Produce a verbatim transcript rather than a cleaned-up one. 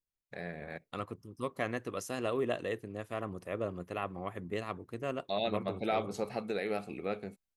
اه. انا كنت متوقع انها تبقى سهله قوي، لا لقيت انها فعلا متعبه لما تلعب مع واحد بيلعب وكده، لا آه، لما برضه تلعب متعبه. قصاد حد لعيبه خلي بالك